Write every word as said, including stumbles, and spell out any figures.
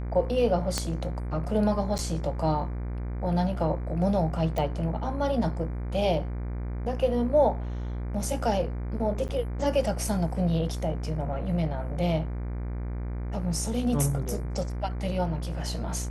こう家が欲しいとか車が欲しいとかこう何かこう物を買いたいっていうのがあんまりなくって、だけどももう世界もうできるだけたくさんの国へ行きたいっていうのが夢なんで、多分それにつくずっなるほど。と使ってるような気がします。